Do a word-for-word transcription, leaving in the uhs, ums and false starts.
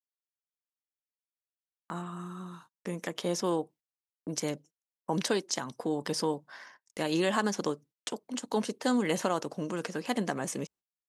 아 그러니까 계속 인제 멈춰 있지 않고 계속 내가 일을 하면서도 쪼끔 쪼끔씩 틈을 내서라도 공부를 계속 해야 된다는 말씀이